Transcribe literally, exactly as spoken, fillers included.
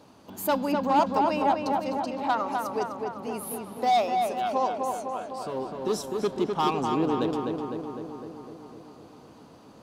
So we so brought the weight up to fifty pounds with, with these bags of clothes. So this fifty pounds really like